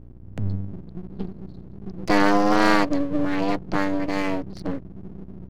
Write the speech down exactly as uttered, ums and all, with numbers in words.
Да ладно, моя понравится.